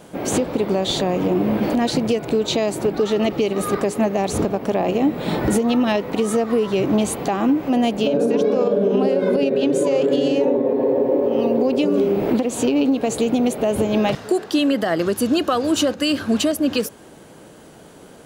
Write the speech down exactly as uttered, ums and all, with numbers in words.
Всех приглашаем. Наши детки участвуют уже на первенстве Краснодарского края, занимают призовые места. Мы надеемся, что мы выбьемся и будем в России не последние места занимать. Кубки и медали в эти дни получат и участники